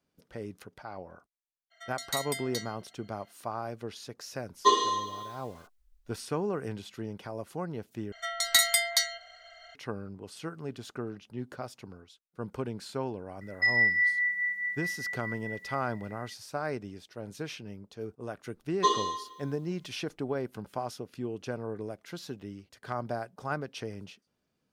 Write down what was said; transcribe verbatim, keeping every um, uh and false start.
paid for power. That probably amounts to about five or six cents a kilowatt hour. The solar industry in California fears turn will certainly discourage new customers from putting solar on their homes. This is coming in a time when our society is transitioning to electric vehicles, and the need to shift away from fossil fuel generated electricity to combat climate change